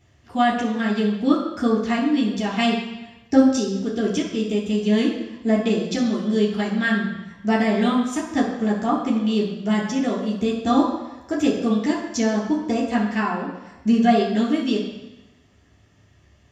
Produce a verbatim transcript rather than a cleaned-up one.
Khoa Trung Hoa Dân Quốc Khâu Thái Nguyên cho hay, tôn chỉ của Tổ chức Y tế Thế giới là để cho mọi người khỏe mạnh, và Đài Loan xác thực là có kinh nghiệm và chế độ y tế tốt, có thể cung cấp cho quốc tế tham khảo. Vì vậy, đối với việc